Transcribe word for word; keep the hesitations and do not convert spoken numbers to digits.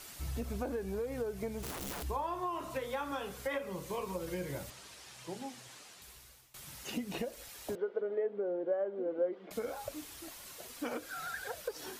¿Qué te pasa en el oído? ¿Qué no... ¿Cómo se llama el perro sordo de verga? ¿Cómo? Chica, te está troleando Durazno, ¿no?